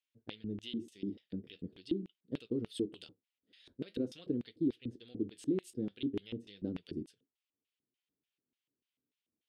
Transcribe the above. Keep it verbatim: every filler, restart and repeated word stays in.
а именно действий конкретных людей, это тоже все туда. Давайте рассмотрим, какие, в принципе, могут быть следствия при принятии данной позиции.